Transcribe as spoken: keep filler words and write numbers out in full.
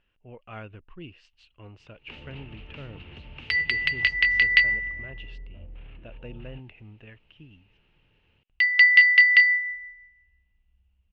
or are the priests on such friendly terms with his satanic majesty that they lend him their keys?